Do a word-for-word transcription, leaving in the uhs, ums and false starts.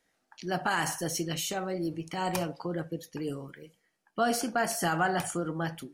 La pasta si lasciava lievitare ancora per tre ore, poi si passava alla formatura.